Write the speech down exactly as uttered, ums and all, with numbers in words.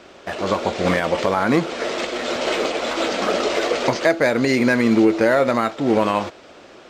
az akvapóniába találni. Az eper még nem indult el, de már túl van a